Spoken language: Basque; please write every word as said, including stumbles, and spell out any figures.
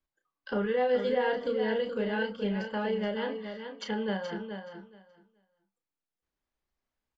Aurrera begira hartu beharreko erabakien eztabaidaren txanda da.